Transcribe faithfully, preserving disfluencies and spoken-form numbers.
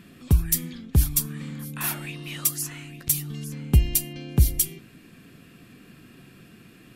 Ari Music.